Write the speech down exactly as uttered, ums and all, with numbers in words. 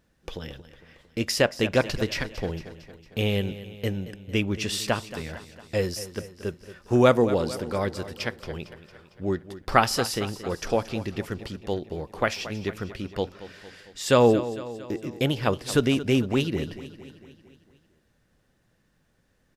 plan. Except they got to the checkpoint, and and they were just stopped there as the, the whoever was the guards at the checkpoint were processing or talking to different people or questioning different people. So anyhow, so they, they waited